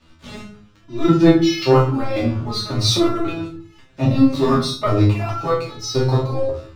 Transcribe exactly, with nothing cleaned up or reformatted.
Ludwig Trotmé was conservative and influenced by the Catholic encyclical